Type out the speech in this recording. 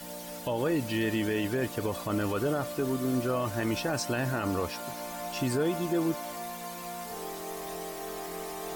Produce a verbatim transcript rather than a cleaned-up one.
آقای جری ویور که با خانواده رفته بود اونجا همیشه اسلحه همراهش بود. چیزایی دیده بود